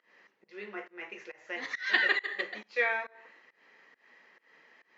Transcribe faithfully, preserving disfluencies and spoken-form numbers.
during mathematics lesson. the, the teacher